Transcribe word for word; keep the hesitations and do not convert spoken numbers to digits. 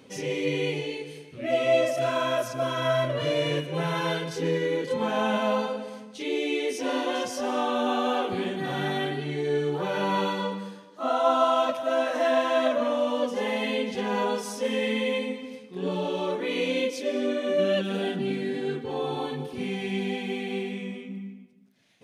See, pleased as man with man to dwell, Jesus our Emmanuel. Hark, the herald angels sing, glory to the newborn King.